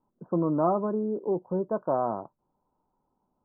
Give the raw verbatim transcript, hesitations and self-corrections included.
その縄張りを越えたか、